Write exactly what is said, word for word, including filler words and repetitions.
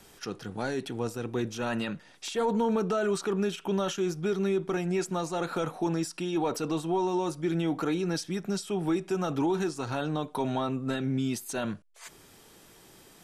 що тривають в Азербайджані. Ще одну медаль у скарбничку нашої збірної приніс Назар Хархун із Києва. Це дозволило збірній України з фітнесу вийти на друге загальнокомандне місце.